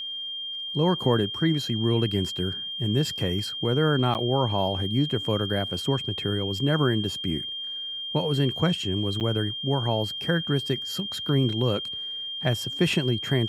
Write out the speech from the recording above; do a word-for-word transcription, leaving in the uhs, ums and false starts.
Lower court had previously ruled against her. In this case, whether or not Warhol had used her photograph as source material was never in dispute. What was in question was whether Warhol's characteristic silk-screened look had sufficiently transformed